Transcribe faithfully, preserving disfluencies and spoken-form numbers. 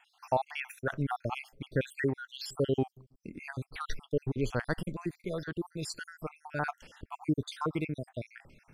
all may have threatened my life because they were so, you know, there were people who were just like, I can't believe you guys are doing this stuff and all that, but we were targeting the thing.